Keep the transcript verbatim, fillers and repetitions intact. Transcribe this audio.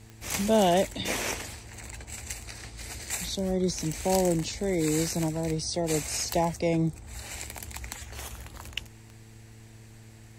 But there's already some fallen trees, and I've already started stacking